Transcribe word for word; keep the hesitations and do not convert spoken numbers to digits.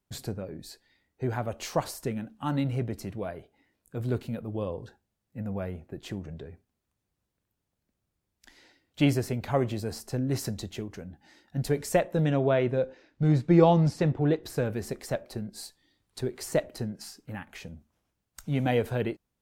to those who have a trusting and uninhibited way of looking at the world in the way that children do. Jesus encourages us to listen to children and to accept them in a way that moves beyond simple lip service acceptance to acceptance in action. You may have heard it